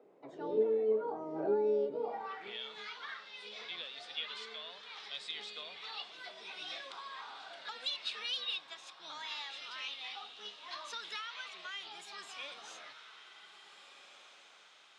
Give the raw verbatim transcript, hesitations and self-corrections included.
Show me the lady. Yeah. What do you got? You said you had a skull? Can I see your skull? Oh, we traded the skull. Oh, yeah, we traded. So that was mine. This was his.